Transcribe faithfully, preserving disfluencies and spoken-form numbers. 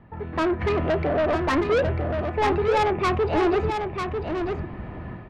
thumbprint looked a little funky, so I took it out of the package and I just out of the package and I just